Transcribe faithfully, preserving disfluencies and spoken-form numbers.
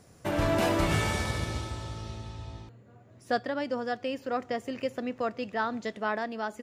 सत्रह मई दो हजार तेईस सुरौठ तहसील के समीपवर्ती ग्राम जटवाड़ा निवासी